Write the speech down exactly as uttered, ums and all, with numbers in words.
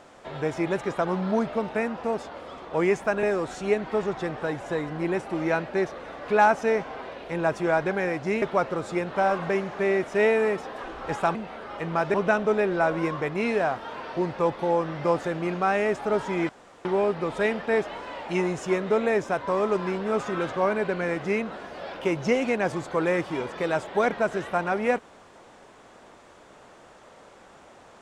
Decirles que estamos muy contentos. Hoy están de doscientos ochenta y seis mil estudiantes clase en la ciudad de Medellín, cuatrocientas veinte sedes. Estamos en más de dándoles la bienvenida junto con doce mil maestros y directivos docentes y diciéndoles a todos los niños y los jóvenes de Medellín que lleguen a sus colegios, que las puertas están abiertas.